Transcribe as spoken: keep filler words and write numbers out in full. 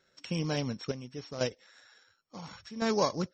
key moments when you're just like, oh, do you know what? We're,